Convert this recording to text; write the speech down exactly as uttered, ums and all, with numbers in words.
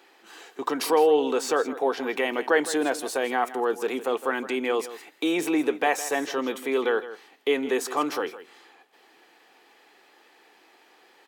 who controlled a certain portion of the game. Like Graham Souness was saying afterwards that he felt Fernandinho's easily the best central midfielder in this country.